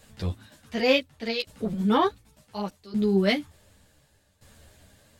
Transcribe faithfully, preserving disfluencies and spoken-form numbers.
tre tre uno otto due